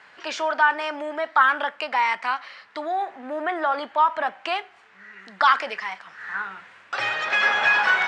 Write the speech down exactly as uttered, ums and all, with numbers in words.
किशोरदा ने मुंह में पान रख के गाया था, तो वो मुंह में लॉलीपॉप रख के गा के दिखाएगा। हाँ।